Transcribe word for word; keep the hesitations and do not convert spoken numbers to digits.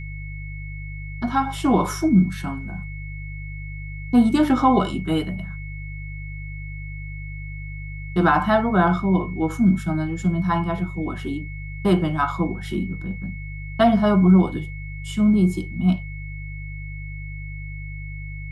那他是我父母生的，那一定是和我一辈的呀，对吧？他如果要和我我父母生的，就说明他应该是和我是一辈分上和我是一个辈分，但是他又不是我的兄弟姐妹。